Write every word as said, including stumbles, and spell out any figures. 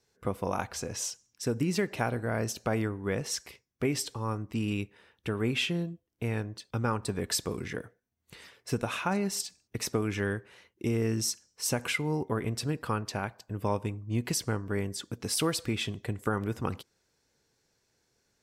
prophylaxis. So these are categorized by your risk based on the duration and amount of exposure. So the highest exposure is sexual or intimate contact involving mucous membranes with the source patient confirmed with monkey.